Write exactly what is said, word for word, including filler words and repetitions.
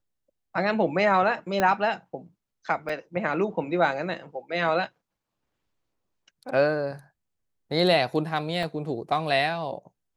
ถ้างั้นผมไม่เอาละไม่รับแล้วผมขับไปไปหาลูกผมดีกว่างั้นน่ะผมไม่เอาละเออนี่แหละคุณทำเนี่ยคุณถูกต้องแล้ว